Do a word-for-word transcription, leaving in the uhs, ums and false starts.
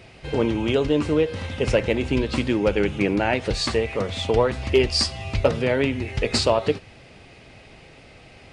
When you wield into it, it's like anything that you do, whether it be a knife, a stick, or a sword. It's a very exotic